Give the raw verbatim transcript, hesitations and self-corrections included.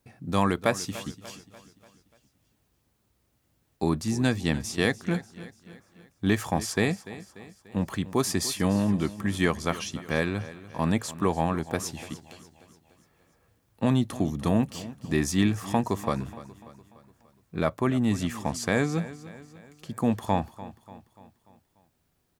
dans le Pacifique. Au dix-neuvième siècle, les Français ont pris possession de plusieurs archipels en explorant le Pacifique. On y trouve donc des îles francophones. La Polynésie française, qui comprend